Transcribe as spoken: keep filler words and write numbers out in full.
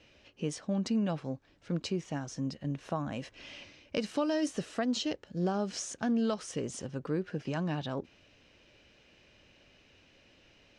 his haunting novel from two thousand five. It follows the friendship, loves and losses of a group of young adults